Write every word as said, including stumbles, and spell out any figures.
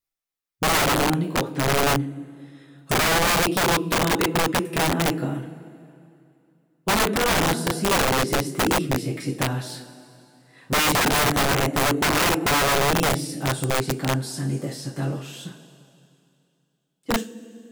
Maailmani kohtalainen. Rauhani kivuttomampi kuin pitkään aikaan. Olen palaamassa sielullisesti ihmiseksi taas. Voisin ajatella, että joku aikuinen mies asuisi kanssani tässä talossa. Jos